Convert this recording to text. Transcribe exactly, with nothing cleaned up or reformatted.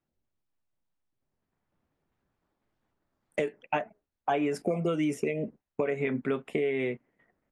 Eh, ah, ahí es cuando dicen, por ejemplo, que